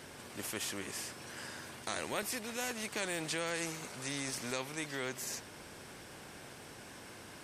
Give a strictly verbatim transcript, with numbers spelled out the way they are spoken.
the fish waste. And once you do that, you can enjoy these lovely growths